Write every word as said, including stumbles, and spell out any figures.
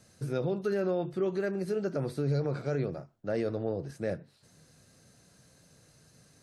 ですね、本当にあの、プログラミングするんだったらもう数百万かかるような内容のものをですね、